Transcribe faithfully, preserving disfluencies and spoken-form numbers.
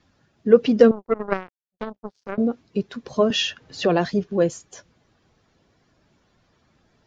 L'oppidum giganteum est tout proche sur la rive ouest.